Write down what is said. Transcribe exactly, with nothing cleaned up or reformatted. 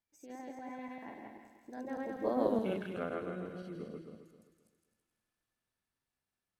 Ciudad de Guadalajara, donde ocupó el cargo de regidor.